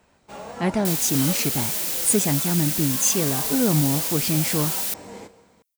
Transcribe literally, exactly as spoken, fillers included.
而到了启蒙时代，思想家们摒弃了恶魔附身说，